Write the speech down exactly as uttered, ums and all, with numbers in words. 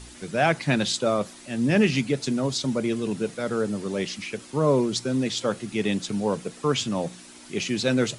that kind of stuff. And then as you get to know somebody a little bit better and the relationship grows, then they start to get into more of the personal issues. And there's